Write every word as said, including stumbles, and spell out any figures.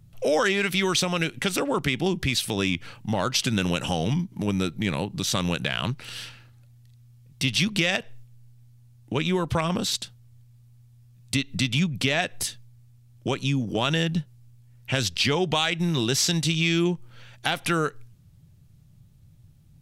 Or even if you were someone who, because there were people who peacefully marched and then went home when the, you know, the sun went down. Did you get what you were promised? Did, did you get what you wanted? Has Joe Biden listened to you after